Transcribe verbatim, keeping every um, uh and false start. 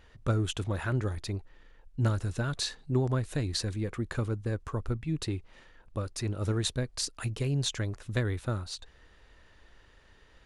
boast of my handwriting. Neither that nor my face have yet recovered their proper beauty, but in other respects I gain strength very fast.